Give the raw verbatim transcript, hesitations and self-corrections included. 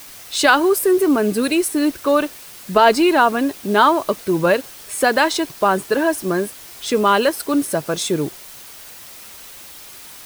شاہو سٕنٛزِ منظوٗری سۭتۍ کوٚر باجی راوَن نَو اکتوبر سداہ شتھ پانٛژترٕہس منٛز شمالس کُن سفر شروٗع۔